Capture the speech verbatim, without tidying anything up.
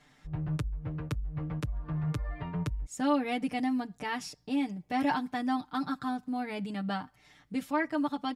So, ready ka na mag-cash in. Pero ang tanong, ang account mo ready na ba? Before ka makapag